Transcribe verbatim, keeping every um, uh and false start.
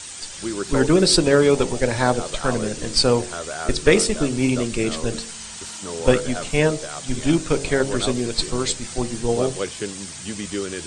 We were, we were doing a scenario that we're going to have at the tournament, and so it's basically meeting engagement, but you can you do put characters and units first before you roll. What shouldn't you be doing is